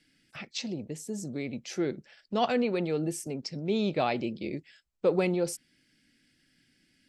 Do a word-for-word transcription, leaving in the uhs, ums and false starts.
actually, this is really true. Not only when you're listening to me guiding you, but when you're